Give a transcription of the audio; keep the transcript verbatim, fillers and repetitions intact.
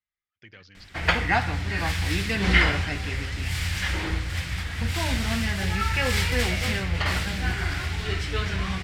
I think that was Instagram. Lato, lato. Idę mi nie rozkajcie być. 보통 그러면은 육 개월 후에 오시려고.